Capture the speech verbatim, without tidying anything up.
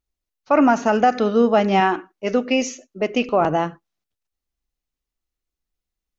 Formaz aldatu du baina, edukiz, betikoa da.